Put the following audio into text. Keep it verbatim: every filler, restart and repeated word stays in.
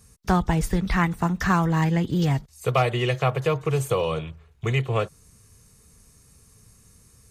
ต่อไปเชิญทานฟังข่าวรายละเอียดสบายดีแล้วครับพระเจ้าพุทธสนมื้อนี้พอ